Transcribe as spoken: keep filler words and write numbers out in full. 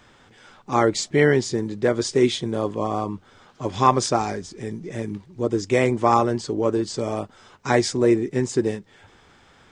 are experiencing the devastation of um, of homicides, and, and whether it's gang violence or whether it's uh, isolated incident.